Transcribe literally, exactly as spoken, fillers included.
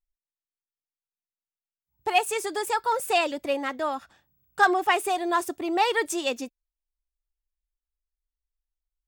Preciso do seu conselho, treinador. Como vai ser o nosso primeiro dia de